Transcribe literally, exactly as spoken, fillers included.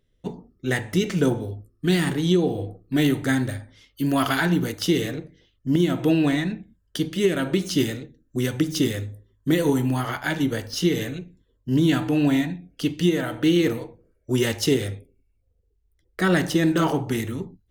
ladit lobo me aryo me Uganda i mwaka alip acel mia abongwen ki pyera abicel wi abicel me o i mwaka alip acel mia abongwen ki pyera abiro wi acel. Kala cen dok obedo